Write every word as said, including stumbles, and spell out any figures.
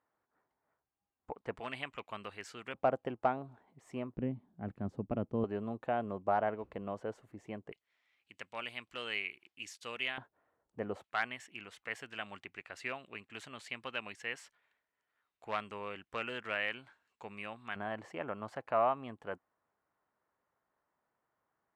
Te pongo un ejemplo, cuando Jesús reparte el pan, siempre alcanzó para todos. Dios nunca nos va a dar algo que no sea suficiente. Y te pongo el ejemplo de historia de los panes y los peces de la multiplicación, o incluso en los tiempos de Moisés, cuando el pueblo de Israel comió maná del cielo. No se acababa mientras